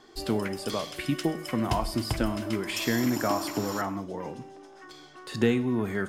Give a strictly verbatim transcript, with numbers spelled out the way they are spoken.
Stories about people from the Austin Stone who are sharing the gospel around the world. Today we will hear